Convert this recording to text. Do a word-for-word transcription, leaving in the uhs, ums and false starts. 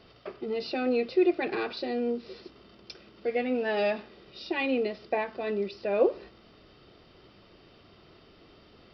and has shown you two different options for getting the shininess back on your stove.